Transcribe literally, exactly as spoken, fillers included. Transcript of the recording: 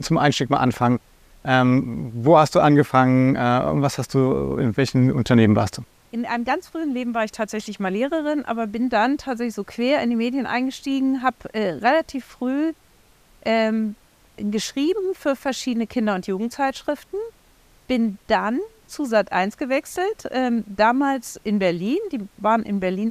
zum Einstieg mal anfangen. Ähm, wo hast du angefangen? Äh, was hast du, in welchen Unternehmen warst du? In einem ganz frühen Leben war ich tatsächlich mal Lehrerin, aber bin dann tatsächlich so quer in die Medien eingestiegen, habe äh, relativ früh ähm, geschrieben für verschiedene Kinder- und Jugendzeitschriften, bin dann zu Sat eins gewechselt, ähm, damals in Berlin, die waren in Berlin